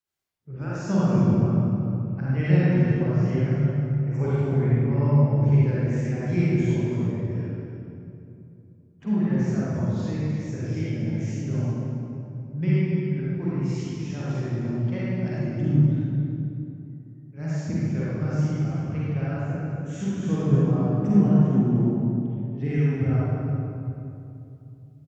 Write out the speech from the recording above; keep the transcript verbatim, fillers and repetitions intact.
Vincent Lebrun, un élève de troisième, est retrouvé mort au pied d'un escalier de son collège. Tout laisse à penser qu'il s'agit d'un accident, mais le policier chargé de l'enquête a des doutes. L'inspecteur principal Précase soupçonnera tour à tour les Lebrun.